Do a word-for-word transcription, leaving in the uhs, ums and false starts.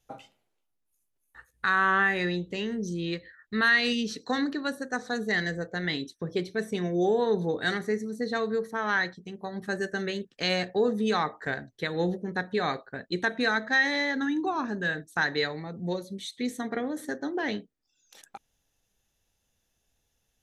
Ah, eu entendi. Mas como que você está fazendo exatamente? Porque, tipo assim, o ovo, eu não sei se você já ouviu falar que tem como fazer também é, ovioca, que é o ovo com tapioca. E tapioca é, não engorda, sabe? É uma boa substituição para você também.